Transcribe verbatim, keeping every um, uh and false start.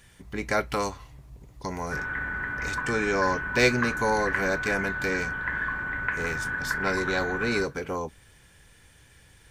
explicar todo como estudio técnico relativamente, eh, no diría aburrido, pero